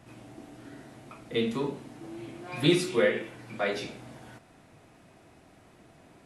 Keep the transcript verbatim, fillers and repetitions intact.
into v squared by g.